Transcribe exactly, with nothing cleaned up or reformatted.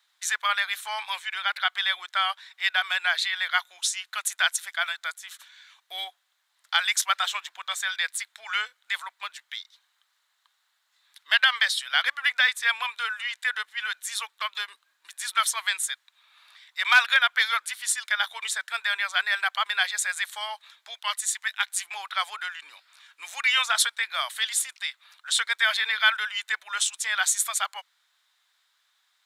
visé par les réformes en vue de rattraper les retards et d'aménager les raccourcis quantitatifs et qualitatifs au, à l'exploitation du potentiel des T I C pour le développement du pays. Mesdames, Messieurs, la République d'Haïti est membre de l'U I T depuis le dix octobre mille neuf cent vingt-sept. Et malgré la période difficile qu'elle a connue ces trente dernières années, elle n'a pas ménagé ses efforts pour participer activement aux travaux de l'Union. Nous voudrions à cet égard féliciter le secrétaire général de l'U I T pour le soutien et l'assistance apportée